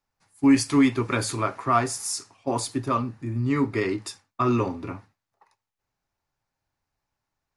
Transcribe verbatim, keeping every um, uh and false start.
Fu istruito presso la Christ's Hospital di Newgate a Londra.